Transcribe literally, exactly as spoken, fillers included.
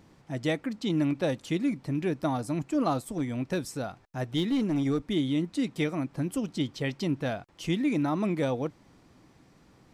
Ajakirchi nangda chilik tendri tang zangchula su yung tepsa. Adili nang yopi yenji kegang tensukji cherjinta. Chilik namanga wat